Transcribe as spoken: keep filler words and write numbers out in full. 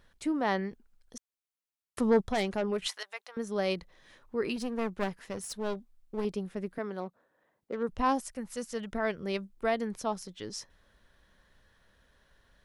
Two men, the plank on which the victim is laid, were eating their breakfasts while waiting for the criminal. Their repast consisted apparently of bread and sausages.